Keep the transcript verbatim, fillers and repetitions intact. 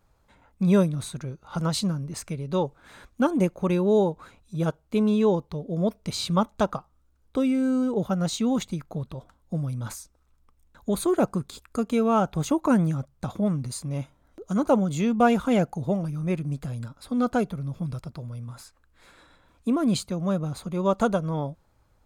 匂いのする話なんですけれど、なんでこれをやってみようと思ってしまったかというお話をしていこうと思います。おそらくきっかけは図書館にあった本ですね。あなたもじゅうばい早く本が読めるみたいな、そんなタイトルの本だったと思います。今にして思えばそれはただの